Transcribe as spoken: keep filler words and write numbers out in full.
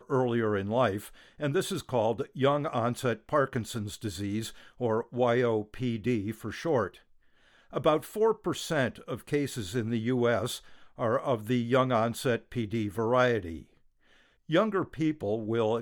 earlier in life, and this is called young onset Parkinson's disease, or Y O P D for short. About four percent of cases in the U S are of the young onset P D variety. Younger people will